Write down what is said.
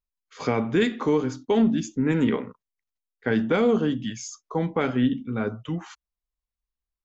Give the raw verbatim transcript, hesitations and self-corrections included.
Fradeko respondis nenion, kaj daŭrigis kompari la du.